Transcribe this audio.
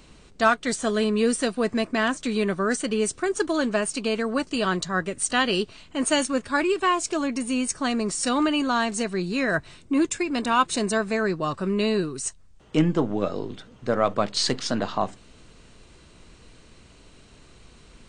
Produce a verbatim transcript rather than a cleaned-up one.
Doctor Salim Yusuf with McMaster University is principal investigator with the On Target study and says with cardiovascular disease claiming so many lives every year, new treatment options are very welcome news. In the world, there are about six and a half